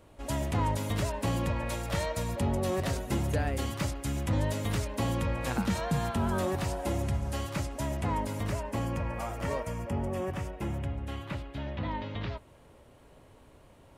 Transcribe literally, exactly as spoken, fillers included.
ดีใจ